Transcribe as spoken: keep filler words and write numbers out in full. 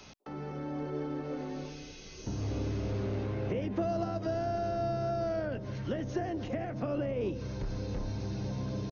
People of Earth, listen carefully.